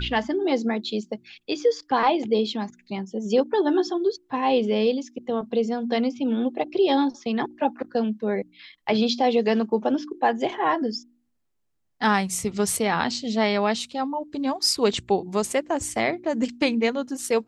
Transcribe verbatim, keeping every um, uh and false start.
continuar sendo o mesmo artista. E se os pais deixam as crianças? E o problema são dos pais, é eles que estão apresentando esse mundo para a criança e não o próprio cantor. A gente tá jogando culpa nos culpados errados. Ai, se você acha, já eu acho que é uma opinião sua. Tipo, você tá certa dependendo do seu